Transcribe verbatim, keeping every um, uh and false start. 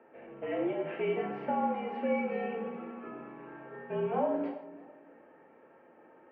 and your feet and soul is ringing.